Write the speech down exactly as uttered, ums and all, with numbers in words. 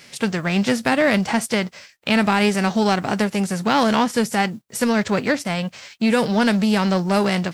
understood the ranges better and tested antibodies and a whole lot of other things as well. And also said, similar to what you're saying, you don't want to be on the low end of